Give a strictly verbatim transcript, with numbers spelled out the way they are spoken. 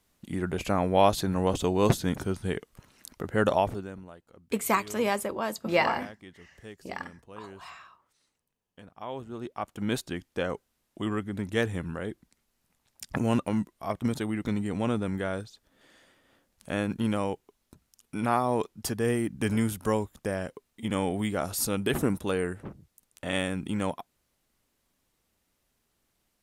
either Deshaun Watson or Russell Wilson, because they prepared to offer them like a big exactly as it was before. Yeah. Package of picks yeah. and players. Oh, wow. And I was really optimistic that we were going to get him, right? One, I'm optimistic we were going to get one of them guys. And, you know, now today the news broke that, you know, we got some different player. And, you know,